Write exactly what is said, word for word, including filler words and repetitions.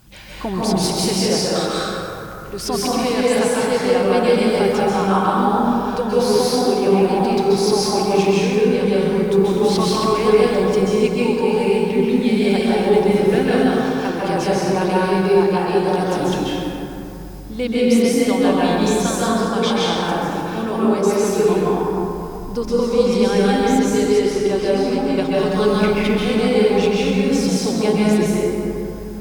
Comme son successeur, le sanctuaire sacré de la Bénédicte Fatima, dont le sang reliant les sang religieux derrière le tour du sanctuaire a été décoré de lumière et de fleurs à l'occasion de l'arrivée à l'Église. Les mêmes scènes dans la ville sainte Machat, dans l'ouest de l'Iran. D'autres villes iraniennes célébrent ces occasions et permettent une culture et religieuse qui sont organisées.